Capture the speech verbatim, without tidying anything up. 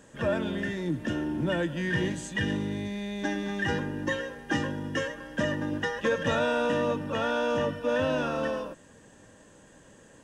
Πάλι να γυρίσει και πάω, πάω, πάω